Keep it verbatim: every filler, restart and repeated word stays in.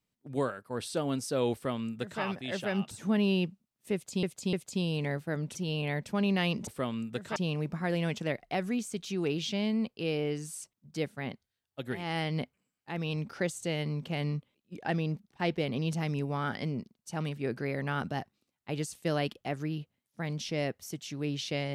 work, or so-and-so from the or from, coffee or shop. Or from twenty fifteen, fifteen, fifteen, or from teen, or twenty nineteen. From the fifteen, we hardly know each other. Every situation is different. Agreed. And, I mean, Kristen can, I mean, pipe in anytime you want and tell me if you agree or not, but I just feel like every friendship situation